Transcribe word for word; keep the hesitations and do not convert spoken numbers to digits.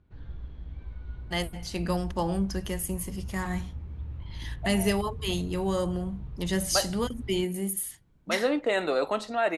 né? Chega um ponto que assim você fica, ai. Mas eu amei, eu amo. Eu já assisti Mas, duas vezes. mas eu entendo, eu continuaria